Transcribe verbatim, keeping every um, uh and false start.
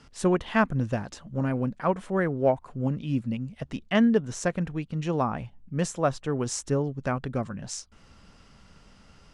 So it happened that, when I went out for a walk one evening at the end of the second week in July, Miss Lester was still without a governess.